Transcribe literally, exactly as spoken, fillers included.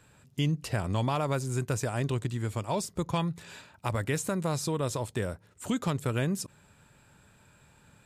intern. Normalerweise sind das ja Eindrücke, die wir von außen bekommen. Aber gestern war es so, dass auf der Frühkonferenz